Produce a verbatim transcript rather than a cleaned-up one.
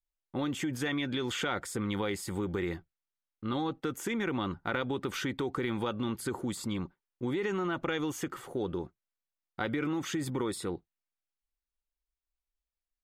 Он чуть замедлил шаг, сомневаясь в выборе. Но Отто Циммерман, работавший токарем в одном цеху с ним, уверенно направился к входу. Обернувшись, бросил: